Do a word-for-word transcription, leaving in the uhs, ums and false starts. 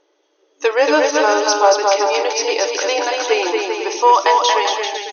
The river flows by the community of Kleena Kleen before entering